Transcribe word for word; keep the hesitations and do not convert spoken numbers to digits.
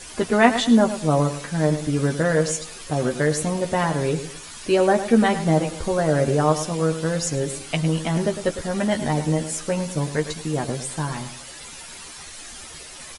The directional flow of current be reversed by reversing the battery. The electromagnetic polarity also reverses, and the end of the permanent magnet swings over to the other side.